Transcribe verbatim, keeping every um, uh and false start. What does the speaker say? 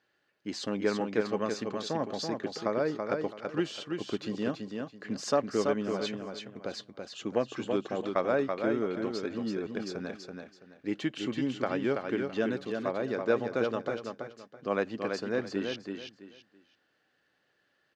Ils sont également quatre-vingt-six pour cent à penser que le travail apporte plus au quotidien qu'une simple rémunération. On passe souvent plus de temps au travail que dans sa vie personnelle. L'étude souligne par ailleurs que le bien-être au travail a davantage d'impact dans la vie personnelle des jeunes.